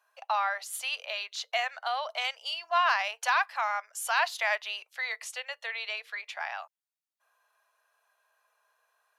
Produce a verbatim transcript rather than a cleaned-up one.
R-C-H-M-O-N-E-Y dot com slash strategy for your extended thirty-day free trial.